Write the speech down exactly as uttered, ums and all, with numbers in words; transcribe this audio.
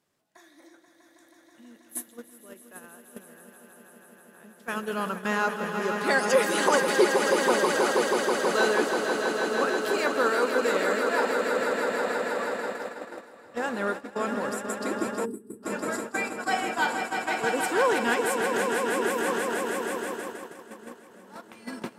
It looks like that. I found it on a map, and we apparently are the only people. Although there's one camper over there. Yeah, and there were people on horses. Two people. But it's really nice.